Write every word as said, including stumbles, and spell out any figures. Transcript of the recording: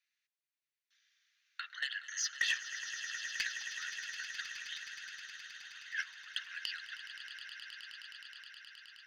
Après la destruction des les gens retournent à Kirby.